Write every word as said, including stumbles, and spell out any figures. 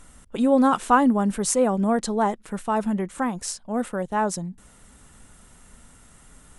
But you will not find one for sale nor to let for five hundred francs, or for a thousand.